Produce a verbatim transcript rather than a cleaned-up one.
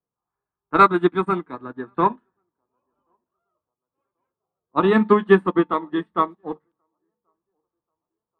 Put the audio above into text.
Teraz będzie piosenka dla dziewcząt. Orientujcie sobie tam gdzieś tam od